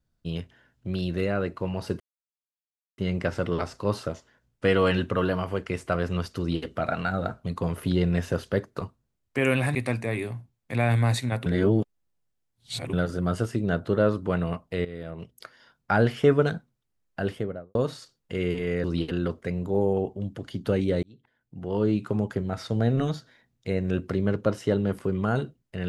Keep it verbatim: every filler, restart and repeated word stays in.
mi, mi idea de cómo se tienen que hacer las cosas. Pero el problema fue que esta vez no estudié para nada, me confié en ese aspecto. Pero en las ¿qué tal te ha ido? En las demás asignaturas. Leo Salud. las demás asignaturas, bueno, eh, álgebra, álgebra dos, eh, estudié, lo tengo un poquito ahí ahí. Voy como que más o menos. En el primer parcial me fue mal. En el